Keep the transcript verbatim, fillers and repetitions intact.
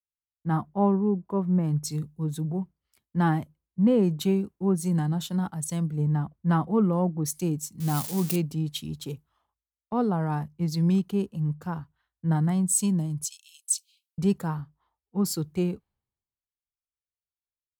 na ọrụ gọọmenti ozugbo na na-eje ozi na National Assembly na na ụlọ ọgwụ steeti na oge dị iche iche. Ọ lara ezumike nka na nineteen ninety-eight dịka osote